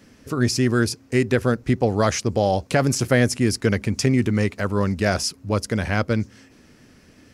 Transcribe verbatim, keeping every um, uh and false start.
For receivers, eight different people rush the ball. Kevin Stefanski is going to continue to make everyone guess what's going to happen.